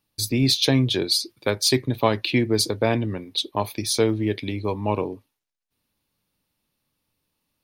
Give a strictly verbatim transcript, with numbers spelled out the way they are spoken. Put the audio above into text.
It is these changes that signify Cuba's abandonment of the Soviet legal model.